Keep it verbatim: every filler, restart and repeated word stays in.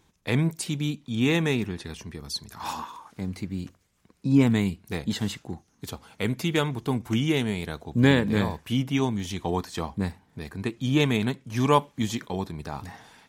엠티비 이엠에이를 제가 준비해봤습니다. 아, 엠티비 이엠에이 네. 이천십구. 그렇죠. 엠티비 하면 보통 브이엠에이라고 부르는데요. 네, 네. 비디오 뮤직 어워드죠. 네. 네. 근데 이엠에이는 유럽 뮤직 어워드입니다. 네.